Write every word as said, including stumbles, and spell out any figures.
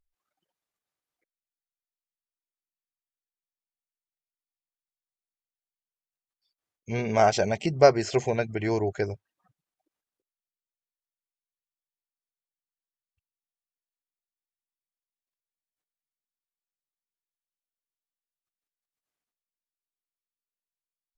مم، ما عشان اكيد بقى بيصرفوا هناك باليورو وكده.